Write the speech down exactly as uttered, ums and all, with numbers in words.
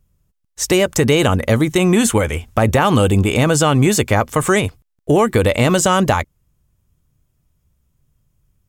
Stay up to date on everything newsworthy by downloading the Amazon Music app for free or go to amazon dot com.